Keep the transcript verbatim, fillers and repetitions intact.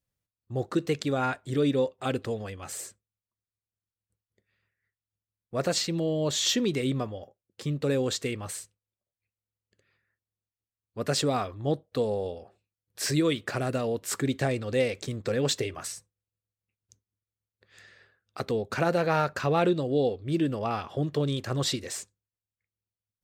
目的はいろいろあると思います。私も趣味で今も筋トレをしています。私はもっと強い体を作りたいので筋トレをしています。あと、体が変わるのを見るのは本当に楽しいです。